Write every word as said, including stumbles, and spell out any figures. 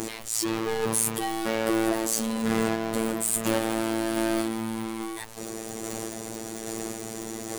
しをつけ暮らしをつけ